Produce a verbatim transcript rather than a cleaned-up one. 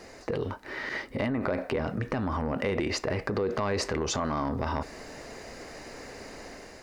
taistella. Ja ennen kaikkea, mitä mä haluan edistää. Ehkä toi taistelusana on vähän